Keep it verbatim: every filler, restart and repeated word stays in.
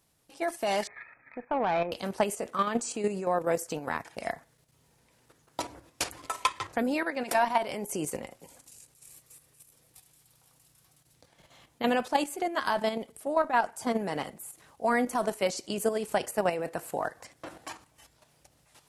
Take your fish, the fillet, and place it onto your roasting rack there. From here, we're going to go ahead and season it. I'm going to place it in the oven for about ten minutes or until the fish easily flakes away with the fork.